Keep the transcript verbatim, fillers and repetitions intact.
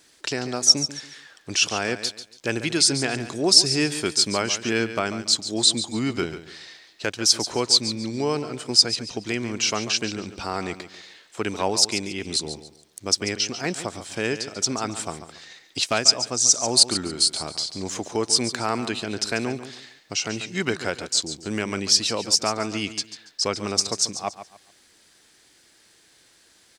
klären lassen und schreibt, deine Videos sind mir eine große Hilfe, zum Beispiel beim zu großen Grübeln. Ich hatte bis vor kurzem nur, in Anführungszeichen, Probleme mit Schwangschwindel und Panik, vor dem Rausgehen ebenso. Was mir jetzt schon einfacher fällt als am Anfang. Ich weiß auch, was es ausgelöst hat. Nur vor kurzem kam durch eine Trennung wahrscheinlich Übelkeit dazu. Bin mir aber nicht sicher, ob es daran liegt. Sollte man das trotzdem ab...